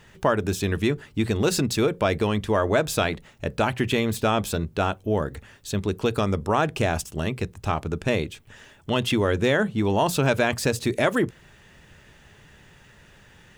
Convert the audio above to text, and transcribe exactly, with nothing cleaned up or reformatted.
Part of this interview, you can listen to it by going to our website at d r james dobson dot org. Simply click on the broadcast link at the top of the page. Once you are there, you will also have access to every